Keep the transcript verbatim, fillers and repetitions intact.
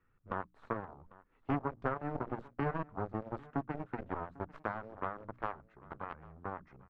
Not so. He would tell you that his spirit was in the stooping figures that stand round the couch of the dying virgin.